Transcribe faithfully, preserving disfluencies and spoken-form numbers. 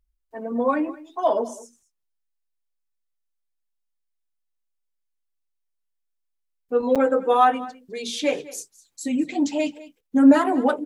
And the more you pulse, the more the body reshapes. So you can take, no matter what